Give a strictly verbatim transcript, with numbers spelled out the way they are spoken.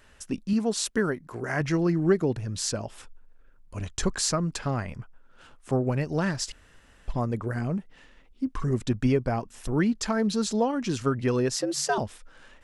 The evil spirit gradually wriggled himself, but it took some time, for when at last upon the ground, he proved to be about three times as large as Virgilius himself,